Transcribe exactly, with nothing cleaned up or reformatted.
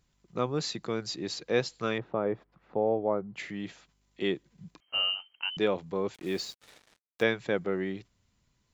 Number sequence is S nine five four one three eight. Date of birth is tenth February